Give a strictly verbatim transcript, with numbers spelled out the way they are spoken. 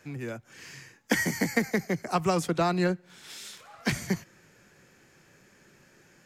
Hier. Applaus für Daniel.